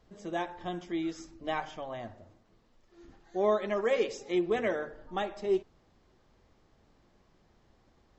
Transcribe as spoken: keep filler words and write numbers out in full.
to that country's national anthem. Or in a race, a winner might take